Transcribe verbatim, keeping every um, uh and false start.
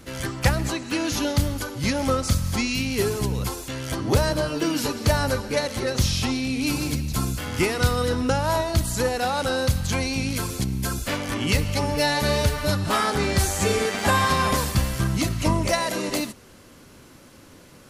Confusion you must feel when a loser gonna get your sheet. Get on your mind, set on a tree. You can get it the honey seed now. You can get it if